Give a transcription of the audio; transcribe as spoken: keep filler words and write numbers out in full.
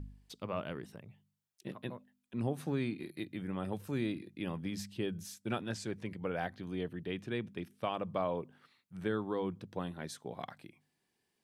about everything. And, and, and hopefully, even my, hopefully, you know, these kids, they're not necessarily thinking about it actively every day today, but they thought about their road to playing high school hockey.